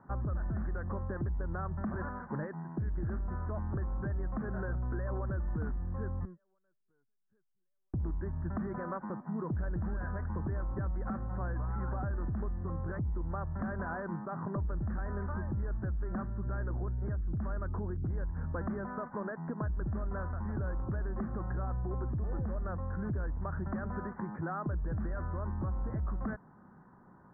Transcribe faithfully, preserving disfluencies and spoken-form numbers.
Abstandszüge, da kommt er mit der Namensplit und hält sich für gerissen, stopp mich, wenn ihr findet. Blair One ist beschissen. Du dichtest dir gern was dazu, doch keine guten Text, doch der ist ja wie Asphalt. Überall nur Schmutz und Dreck, du machst keine halben Sachen, ob wenn's keinen interessiert. Deswegen hast du deine Runden ja schon zweimal korrigiert. Bei dir ist das noch nett gemeint mit Sonderschüler. Ich battle dich doch grad, wo bist du besonders klüger? Ich mache gern für dich Reklame, denn wer sonst, was der Echo